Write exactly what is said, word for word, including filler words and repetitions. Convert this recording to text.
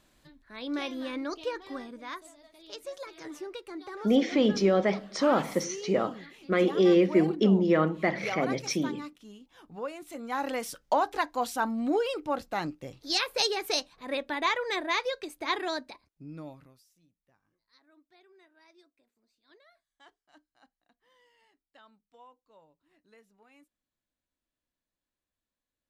Ay, María, ¿no te acuerdas? Esa es la canción que cantamos... Ni ffeidiodd eto a thystio, mae ef yw union berchen y tŷ. Voy a enseñarles otra cosa muy importante. Ya sé, ya sé. A reparar una radio que está rota. No, Rosita. ¿A romper una radio que funciona? Tampoco. Les voy a